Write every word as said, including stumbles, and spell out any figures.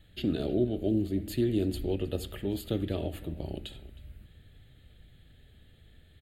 Nach der Eroberung Siziliens wurde das Kloster wieder aufgebaut.